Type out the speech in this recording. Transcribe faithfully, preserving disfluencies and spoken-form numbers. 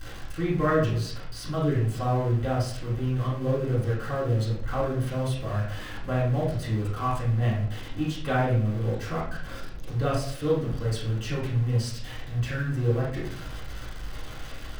Three barges, smothered in flowery dust, were being unloaded of their cargoes of powdered feldspar by a multitude of coughing men, each guiding a little truck. The dust filled the place with a choking mist and turned the electric